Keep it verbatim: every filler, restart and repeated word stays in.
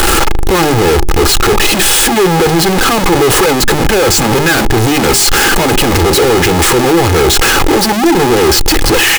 Pliny he seeing that his incomparable friend's comparison of the gnat to Venus, on account of its origin from the waters, was in many ways ticklish,